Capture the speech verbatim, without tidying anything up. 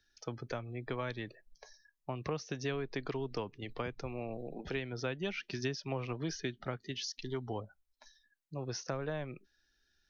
чтобы там не говорили. Он просто делает игру удобнее, поэтому время задержки здесь можно выставить практически любое. Ну, выставляем